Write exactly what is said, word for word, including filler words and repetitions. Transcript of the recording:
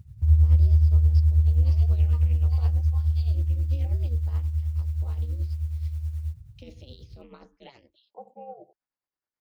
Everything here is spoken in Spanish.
Varias zonas comunes fueron renovadas, incluyeron el bar Aquarius, que se hizo más grande.